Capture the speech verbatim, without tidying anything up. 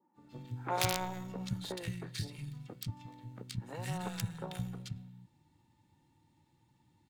I'll text you that I don't